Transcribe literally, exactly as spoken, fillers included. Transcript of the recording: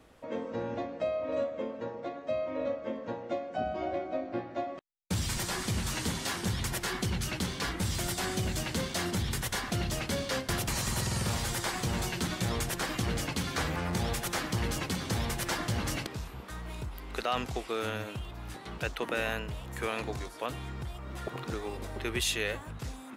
그 다음 곡은 베토벤 교향곡 육 번, 그리고 드뷔시의